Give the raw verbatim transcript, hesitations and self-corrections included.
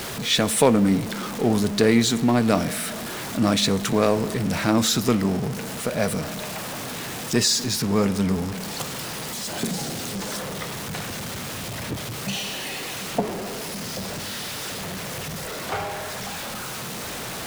shall follow me all the days of my life, and I shall dwell in the house of the Lord forever. This is the word of the Lord.